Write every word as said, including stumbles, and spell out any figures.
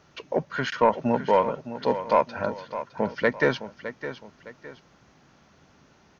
opgeschort moet worden totdat het conflict is